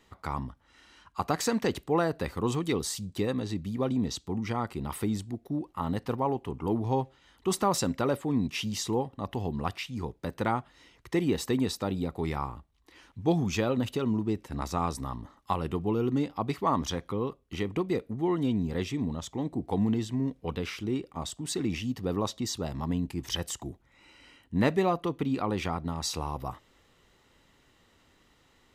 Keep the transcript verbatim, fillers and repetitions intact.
a kam. A tak jsem teď po létech rozhodil sítě mezi bývalými spolužáky na Facebooku a netrvalo to dlouho, dostal jsem telefonní číslo na toho mladšího Petra, který je stejně starý jako já. Bohužel nechtěl mluvit na záznam, ale dovolil mi, abych vám řekl, že v době uvolnění režimu na sklonku komunismu odešli a zkusili žít ve vlasti své maminky v Řecku. Nebyla to prý ale žádná sláva.